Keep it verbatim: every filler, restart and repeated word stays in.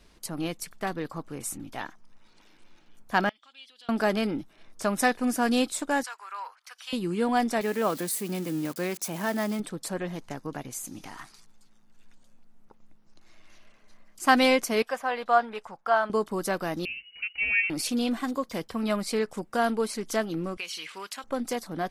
청의 즉답을 거부했습니다. 다만 커비 조정관은 정찰 풍선이 추가적으로 특히 유용한 자료를 얻을 수 있는 능력을 제한하는 조처를 했다고 말했습니다. 삼 일 제이크 설리번 미 국가안보보좌관이 신임 한국 대통령실 국가안보실장 임무 개시 후 첫 번째 전화